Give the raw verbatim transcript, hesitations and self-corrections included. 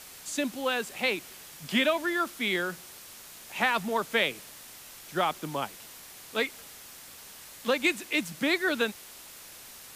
Simple as, hey, get over your fear, have more faith. Drop the mic. Like, like it's, it's bigger than